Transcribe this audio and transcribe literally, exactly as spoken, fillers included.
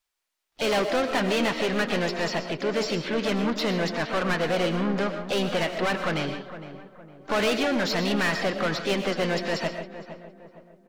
El autor también afirma que nuestras actitudes influyen mucho en nuestra forma de ver el mundo e interactuar con él. Por ello nos anima a ser conscientes de nuestras actitudes.